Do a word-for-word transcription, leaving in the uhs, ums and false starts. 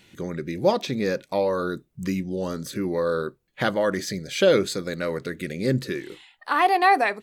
going to be watching it are the ones who are have already seen the show, so they know what they're getting into. I don't know, though.